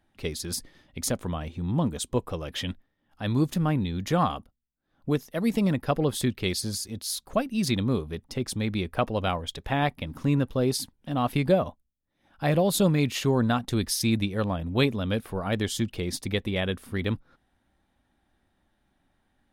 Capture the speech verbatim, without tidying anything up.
cases, except for my humongous book collection, I moved to my new job. With everything in a couple of suitcases, it's quite easy to move. It takes maybe a couple of hours to pack and clean the place, and off you go. I had also made sure not to exceed the airline weight limit for either suitcase to get the added freedom